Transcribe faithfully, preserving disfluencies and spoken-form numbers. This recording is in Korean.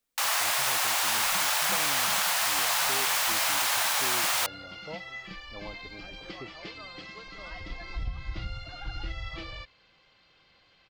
영화들을